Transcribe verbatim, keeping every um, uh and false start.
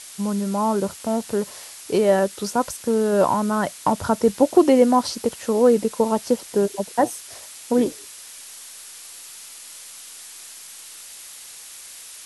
monuments, leurs temples et euh, tout ça, parce que on a emprunté beaucoup d'éléments architecturaux et décoratifs de la Grèce. Oui,